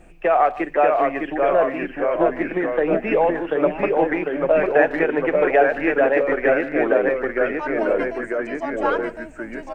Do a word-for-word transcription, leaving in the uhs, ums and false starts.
क्या आखिरकार ये सूचना वो कितनी सही थी और उस नंबर को भी ट्रैक करने के प्रयास किए जा रहे हैं।